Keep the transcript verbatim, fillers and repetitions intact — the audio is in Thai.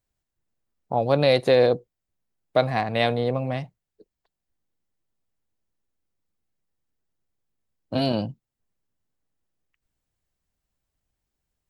ของพ่อเนยเจอปัญหาแนวนี้บ้างไหมอืม